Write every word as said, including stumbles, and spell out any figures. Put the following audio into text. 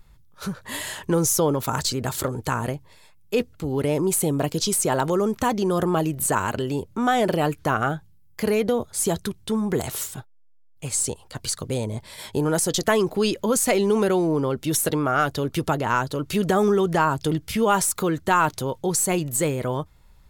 Non sono facili da affrontare, eppure mi sembra che ci sia la volontà di normalizzarli, ma in realtà credo sia tutto un bluff. Eh sì, capisco bene, in una società in cui o sei il numero uno, il più streamato, il più pagato, il più downloadato, il più ascoltato, o sei zero,